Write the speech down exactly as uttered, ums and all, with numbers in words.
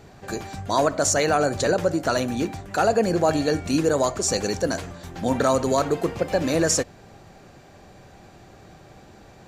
மாவட்ட செயலாளர் ஜலபதி தலைமையில் கழக நிர்வாகிகள் தீவிர வாக்கு சேகரித்தனர். மூன்றாவது வார்டுக்குட்பட்ட மேல